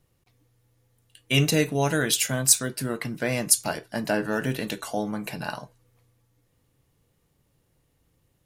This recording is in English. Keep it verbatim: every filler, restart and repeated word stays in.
Intake water is transferred through a conveyance pipe and diverted into Coleman Canal.